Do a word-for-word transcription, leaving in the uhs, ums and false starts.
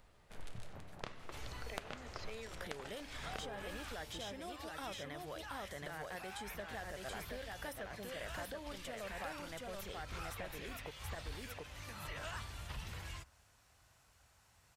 Creuleni și-a venit la Chișinău cu alte nevoi, alte nevoi. A decis să treacă de la târg ca să cumpere cadouri celor patru nepoței stabiliți cu stabiliți cu